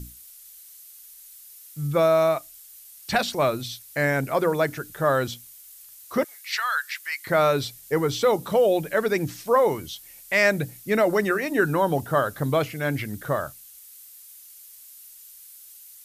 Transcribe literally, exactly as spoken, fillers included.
the Teslas and other electric cars couldn't charge because it was so cold, everything froze. And, you know, when you're in your normal car, combustion engine car,